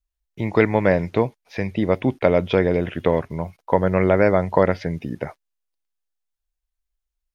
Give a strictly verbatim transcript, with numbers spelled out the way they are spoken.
In quel momento sentiva tutta la gioia del ritorno, come non l'aveva ancora sentita.